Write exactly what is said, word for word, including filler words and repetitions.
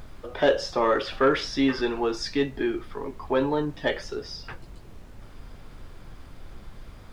PetStar's first season was Skidboot from Quinlan, Texas.